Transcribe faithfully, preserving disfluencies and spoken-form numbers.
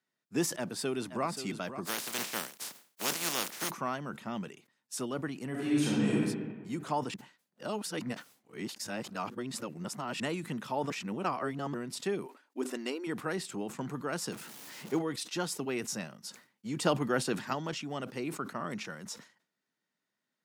This episode is brought to you by Progressive Insurance. Whether you love true crime or comedy, celebrity interviews or news, you call the sh- oh, say no. Now you can call the Schnuita numbers too with the Name Your Price tool from Progressive. It works just the way it sounds. You tell Progressive how much you want to pay for car insurance,